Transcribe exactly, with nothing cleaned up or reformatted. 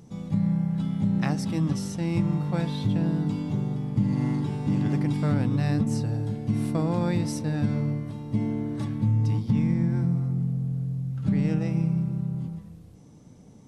Asking the same question, you're looking for an answer for yourself. Do you really?